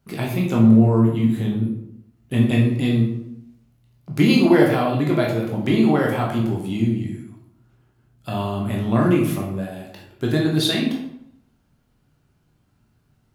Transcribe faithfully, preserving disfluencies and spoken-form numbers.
I think the more you can, and, and, and being aware of how, let me go back to that point, being aware of how people view you um, and learning from that, but then at the same time,